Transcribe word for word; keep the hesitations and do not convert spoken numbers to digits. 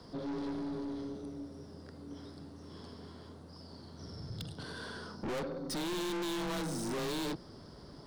والتين والزيتون